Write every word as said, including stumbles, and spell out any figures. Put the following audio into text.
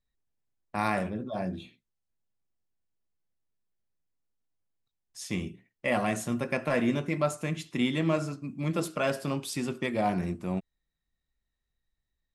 Ah, é verdade. Sim. É, lá em Santa Catarina tem bastante trilha, mas muitas praias tu não precisa pegar, né? Então,